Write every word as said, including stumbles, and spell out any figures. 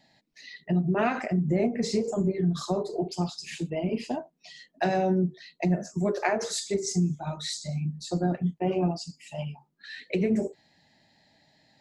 En dat maken en denken zit dan weer in een grote opdracht te verweven. Um, en het wordt uitgesplitst in die bouwstenen. Zowel in P O als in V O. Ik denk dat